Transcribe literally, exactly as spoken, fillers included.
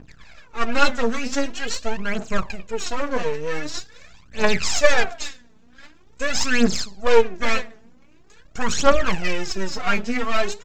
I'm not the least interested in that fucking persona is. Except, this is when that persona is, his idealized